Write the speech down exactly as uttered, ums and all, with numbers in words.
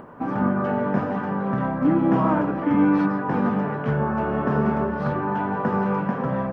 You are the peace.